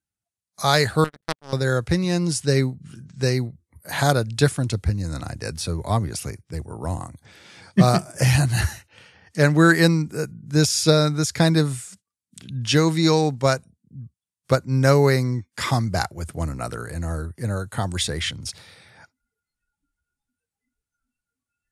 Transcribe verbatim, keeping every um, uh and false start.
I heard a couple of their opinions. They they had a different opinion than I did, so obviously they were wrong. Uh, and and we're in this uh, this kind of jovial but but knowing combat with one another in our in our conversations.